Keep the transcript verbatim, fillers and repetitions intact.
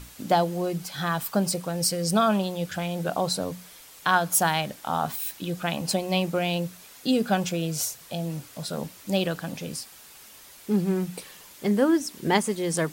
that would have consequences not only in Ukraine but also outside of Ukraine, so in neighboring E U countries and also NATO countries. Mm-hmm. And those messages are